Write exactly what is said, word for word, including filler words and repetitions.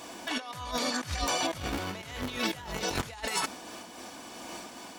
Man, you got it, you got it.